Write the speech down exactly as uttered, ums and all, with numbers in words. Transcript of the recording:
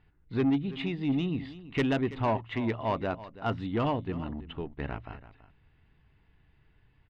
زندگی چیزی نیست که لب طاقچه عادت از یاد من و تو برود.